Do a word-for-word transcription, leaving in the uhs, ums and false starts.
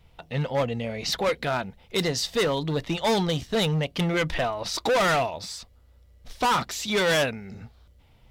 an ordinary squirt gun. It is filled with the only thing that can repel squirrels. Fox urine.